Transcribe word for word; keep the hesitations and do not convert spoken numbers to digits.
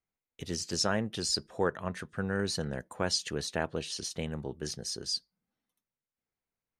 It is designed to support entrepreneurs in their quest to establish sustainable businesses.